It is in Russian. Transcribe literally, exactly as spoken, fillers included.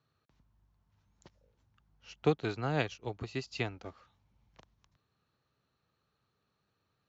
Что ты знаешь об ассистентах?